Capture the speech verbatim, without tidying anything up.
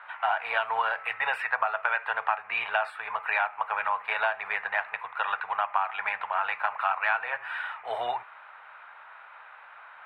ඒ අනුව එදින සිට බලපැවැත්වෙන පරිදි ඉල්ලා ස්වීම ක්‍රියාත්මක වෙනවා කියලා නිවේදනයක් නිකුත් කරලා තිබුණා පාර්ලිමේන්තු මාලේකම් කාර්යාලය. ඔහු